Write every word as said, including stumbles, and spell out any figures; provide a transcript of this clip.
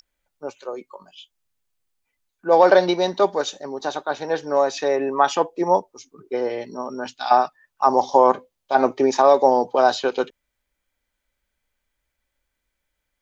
nuestro e-commerce. Luego el rendimiento, pues en muchas ocasiones no es el más óptimo, pues porque no, no está a lo mejor tan optimizado como pueda ser otro tipo.